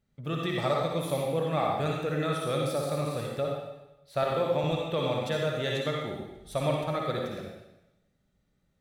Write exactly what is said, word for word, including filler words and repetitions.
ବୃତ୍ତି ଭାରତକୁ ସମ୍ପୂର୍ଣ୍ଣ ଆଭ୍ୟନ୍ତରୀଣ ସ୍ୱୟଂ ଶାସନ ସହିତ ସାର୍ବଭୌମତ୍ୱ ମର୍ଯ୍ୟାଦା ଦିଆଯିବାକୁ ସମର୍ଥନ କରିଥିଲା।